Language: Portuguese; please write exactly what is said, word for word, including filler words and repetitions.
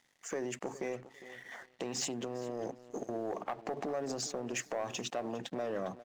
feliz porque tem sido um, o, a popularização do esporte está muito melhor.